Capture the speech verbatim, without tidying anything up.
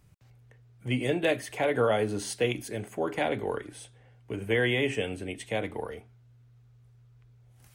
The index categorizes states in four categories, with variations in each category.